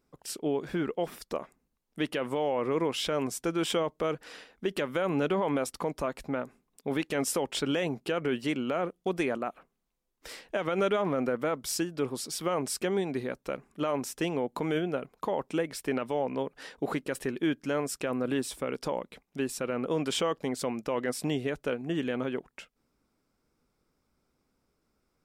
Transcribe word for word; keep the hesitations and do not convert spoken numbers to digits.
och hur ofta. Vilka varor och tjänster du köper, vilka vänner du har mest kontakt med och vilken sorts länkar du gillar och delar. Även när du använder webbsidor hos svenska myndigheter, landsting och kommuner kartläggs dina vanor och skickas till utländska analysföretag, visar en undersökning som Dagens Nyheter nyligen har gjort.